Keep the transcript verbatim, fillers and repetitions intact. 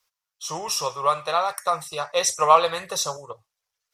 Su uso durante la lactancia es probablemente seguro.